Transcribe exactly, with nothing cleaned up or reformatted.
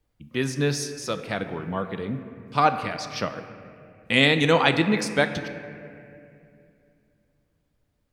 Business, subcategory marketing, podcast chart. And you know, I didn't expect to